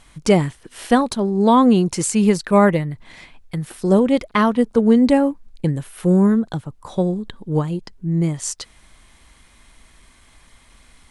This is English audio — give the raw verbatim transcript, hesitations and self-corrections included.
Death felt a longing to see his garden and floated out at the window in the form of a cold white mist.